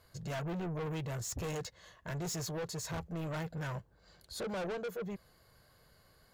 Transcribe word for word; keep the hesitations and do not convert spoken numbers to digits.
They are really worried and scared, and this is what is happening right now. So my wonderful people,